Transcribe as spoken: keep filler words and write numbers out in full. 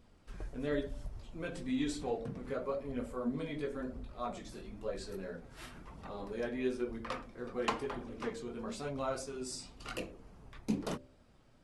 And they're meant to be useful. We've got, you know, for many different objects that you can place in there. Um, the idea is that we everybody typically takes with them our sunglasses.